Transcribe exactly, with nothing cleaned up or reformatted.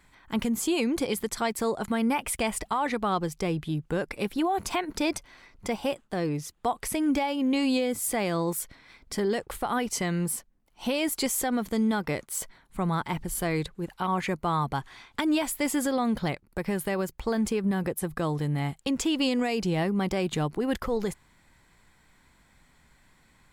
And Consumed is the title of my next guest Aja Barber's debut book. If you are tempted to hit those Boxing Day, New Year's sales to look for items, here's just some of the nuggets from our episode with Aja Barber. And yes, this is a long clip because there was plenty of nuggets of gold in there. In T V and radio, my day job, we would call this